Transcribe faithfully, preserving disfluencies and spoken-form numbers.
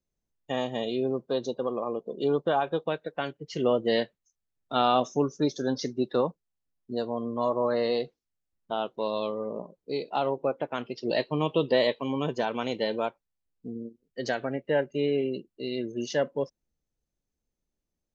হ্যাঁ, হ্যাঁ, ইউরোপে যেতে পারলে ভালো। তো ইউরোপে আগে কয়েকটা কান্ট্রি ছিল যে ফুল ফ্রি স্টুডেন্টশিপ দিত, যেমন নরওয়ে, তারপর এই আরো কয়েকটা কান্ট্রি ছিল, এখনো তো দেয়, এখন মনে হয় জার্মানি দেয়। বাট জার্মানিতে আর কি ভিসা